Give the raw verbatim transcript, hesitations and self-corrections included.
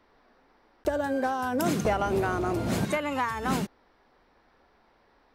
Telangana, Telangana, Telangana.